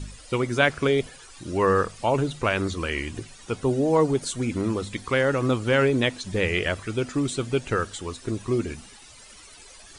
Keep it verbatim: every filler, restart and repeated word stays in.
So exactly were all his plans laid that the war with Sweden was declared on the very next day after the truce of the Turks was concluded.